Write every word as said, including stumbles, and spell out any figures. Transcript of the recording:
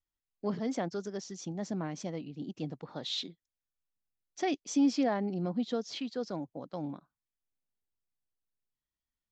我很想做这个事情，但是马来西亚的雨林一点都不合适。在新西兰，你们会做去做这种活动吗？